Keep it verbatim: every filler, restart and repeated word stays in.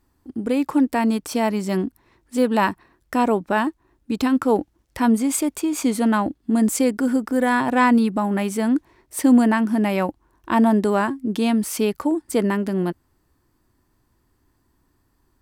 ब्रै घन्टानि थियारिजों, जेब्ला कारप'भआ बिथांखौ थामजिसेथि सिजनआव मोनसे गोहोगोरा रानी बावनायजों सोमोनांहोनायाव आनन्दआ गेम सेखौ जेन्नांदोंमोन।